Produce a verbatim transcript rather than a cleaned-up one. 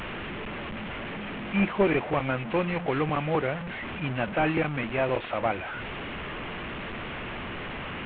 hijo de Juan Antonio Coloma Mora y Natalia Mellado Zavala.